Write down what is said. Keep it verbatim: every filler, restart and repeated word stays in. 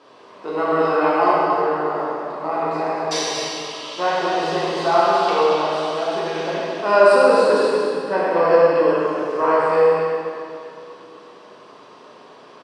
the number that I want. They're uh, not exactly exactly the same size, so that's, that's a good thing. Uh, so let's just kind of go ahead and do a, a dry fit.